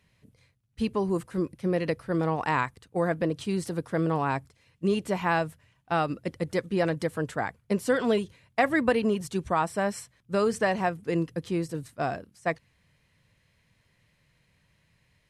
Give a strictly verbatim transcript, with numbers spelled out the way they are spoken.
people who have com- committed a criminal act or have been accused of a criminal act need to have um, a, a di- be on a different track. And certainly everybody needs due process. Those that have been accused of uh, sex.